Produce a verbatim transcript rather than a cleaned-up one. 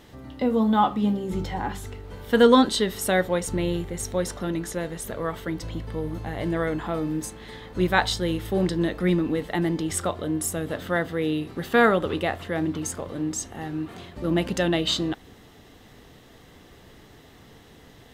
It will not be an easy task. For the launch of Sarah Voice Me, this voice cloning service that we're offering to people uh, in their own homes, we've actually formed an agreement with M N D Scotland so that for every referral that we get through M N D Scotland, um, we'll make a donation.